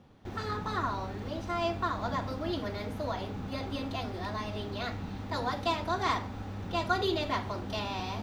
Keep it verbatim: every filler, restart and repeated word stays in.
ผ้าเปล่าไม่ใช่เปล่าว่าแบบเออผู้หญิงวันนั้นสวยเรียนเรียนแก่งหรืออะไรอะไรเงี้ยแต่ว่าแกก็แบบแกก็ดีในแบบของแก